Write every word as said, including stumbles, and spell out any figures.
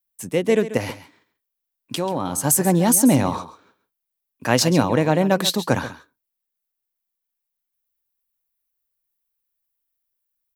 出てるって。今日はさすがに休めよ。会社には俺が連絡しとくから。